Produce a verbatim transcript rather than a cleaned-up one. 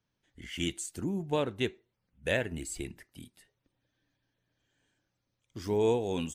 жетістіру бар деп бәріне сендік дейді. Жоқ,